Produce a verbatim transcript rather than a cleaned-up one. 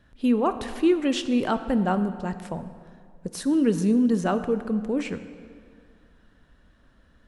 He walked feverishly up and down the platform, but soon resumed his outward composure.